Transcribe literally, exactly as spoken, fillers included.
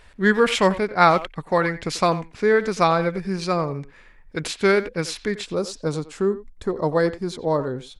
We were sorted out according to some clear design of his own, and stood as speechless as a troop to await his orders.